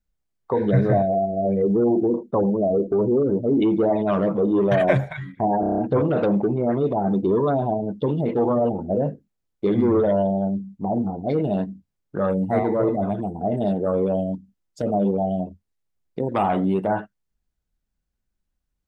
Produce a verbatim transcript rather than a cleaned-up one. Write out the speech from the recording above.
Công nhận là gu của Tùng lại của Hiếu thì thấy y chang nhau đó, bởi vì là à, Tuấn là Tùng cũng nghe mấy bài mà kiểu à, Tuấn hay cover lại đó, kiểu như Ừ. là mãi mãi nè, rồi hay cover cái bài mãi mãi nè, rồi à, sau này là cái bài gì ta,